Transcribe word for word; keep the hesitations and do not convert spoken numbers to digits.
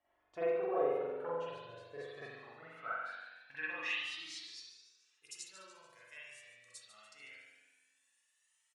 Take away from consciousness this physical reflex, and emotion ceases. It is no longer anything but an idea.